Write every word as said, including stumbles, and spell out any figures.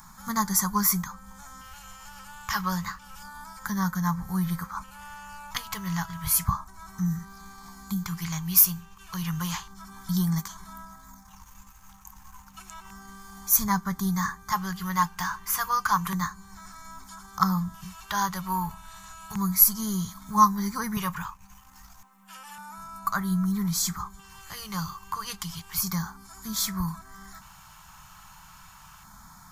Manado sa gulsin do. Tabal na. Kana-kana bu oiri ka ba? Ay itam na lakli ba si bo? Hmm. Ningto gilan misin. Oiram bayay. Ying lagi. Sinapati na tabal ki manakta sagol kam to na. Um, tada bu umang sige wang malagi oibira bro. Kari minu na si bo. Ay na ko yet kikit pa sida. Ay si bo.